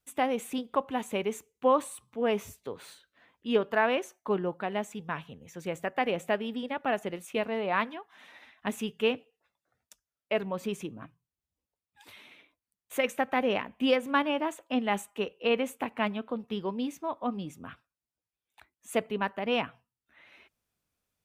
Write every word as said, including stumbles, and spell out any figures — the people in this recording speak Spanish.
lista de cinco placeres pospuestos y otra vez coloca las imágenes. O sea, esta tarea está divina para hacer el cierre de año, así que hermosísima. Sexta tarea, diez maneras en las que eres tacaño contigo mismo o misma. Séptima tarea,